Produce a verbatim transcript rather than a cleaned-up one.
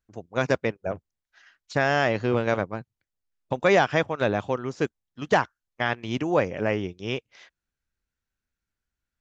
ผมก็จะเป็นแบบใช่คือมันก็แบบว่าผมก็อยากให้คนหลายๆคนรู้สึกรู้จักงานนี้ด้วยอะไรอย่างนี้